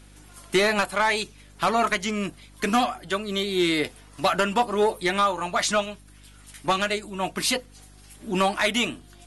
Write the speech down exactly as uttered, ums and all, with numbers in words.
Tiang ngatrai halor kajing keno jong ini mbak don bok ru yang ngau orang basnong bang ada unong persit unong aiding